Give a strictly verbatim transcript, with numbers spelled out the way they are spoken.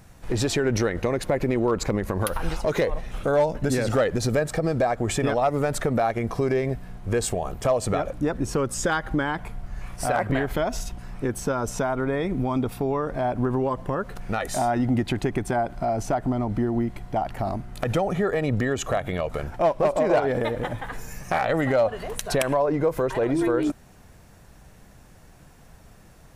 is just here to drink. Don't expect any words coming from her. Okay, Earl, this yes. is great. This event's coming back. We're seeing yep. a lot of events come back, including this one. Tell us about yep. it. Yep, so it's Sac Mac Sac uh, Beer Fest. It's uh, Saturday, one to four at Riverwalk Park. Nice. Uh, you can get your tickets at uh, Sacramento Beer Week dot com. I don't hear any beers cracking open. Oh, let's oh, do that. Oh, yeah, yeah, yeah. ah, here we go. Tamara, I'll let you go first. Ladies first.